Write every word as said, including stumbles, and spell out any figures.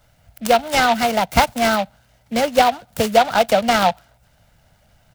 Giống nhau hay là khác nhau? Nếu giống thì giống ở chỗ nào?